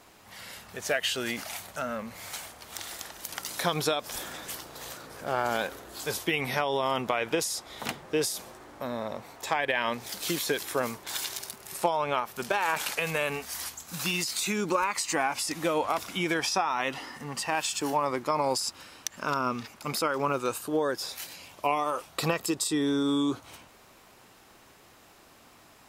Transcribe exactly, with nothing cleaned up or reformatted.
It's actually um, comes up uh, it's being held on by this this uh, tie down, keeps it from falling off the back, and then these two black straps that go up either side and attached to one of the gunnels, um, I'm sorry, one of the thwarts, are connected to